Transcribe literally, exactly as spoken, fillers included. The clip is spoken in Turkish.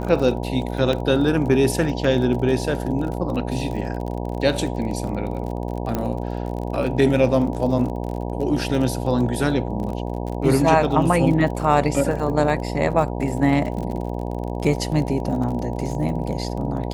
kadar ki karakterlerin bireysel hikayeleri, bireysel filmleri falan akıcıydı yani. Gerçekten iyi senaryoları var. Hani o Demir Adam falan, o üçlemesi falan güzel yapımlar. Güzel ama son... yine tarihsel evet. olarak şeye bak, Disney'e geçmediği dönemde. Disney'e mi geçti onlar?